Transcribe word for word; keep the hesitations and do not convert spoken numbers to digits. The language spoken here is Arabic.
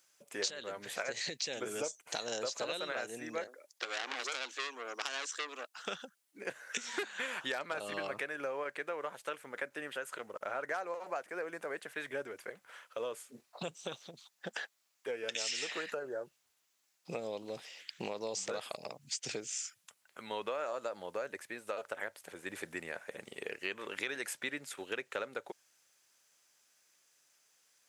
يعني مش عارف بالظبط. تعالى اشتغل بعدين. طب يا عم هشتغل فين؟ انا عايز خبره. يا عم هسيب المكان اللي هو كده وراح اشتغل في مكان تاني مش عايز خبره، هرجع له بعد كده يقول لي انت ما بقتش فريش جرادويت، فاهم؟ خلاص. يعني اعمل لكم ايه طيب يا عم؟ لا والله الموضوع الصراحه مستفز. الموضوع اه لا موضوع الاكسبيرينس ده اكتر حاجه بتستفزني في الدنيا، يعني غير غير الاكسبيرينس وغير الكلام ده كله.